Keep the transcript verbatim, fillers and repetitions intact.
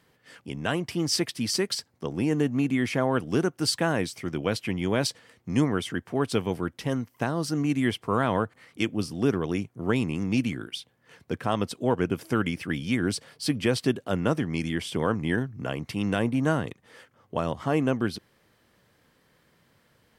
In nineteen sixty-six, the Leonid meteor shower lit up the skies through the western U S. Numerous reports of over ten thousand meteors per hour. It was literally raining meteors. The comet's orbit of thirty-three years suggested another meteor storm near nineteen ninety-nine. While high numbers